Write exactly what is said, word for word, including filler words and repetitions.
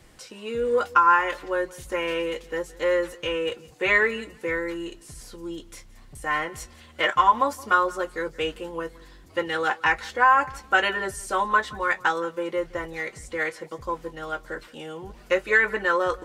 To you, I would say this is a very, very sweet scent. It almost smells like you're baking with vanilla extract, but it is so much more elevated than your stereotypical vanilla perfume. If you're a vanilla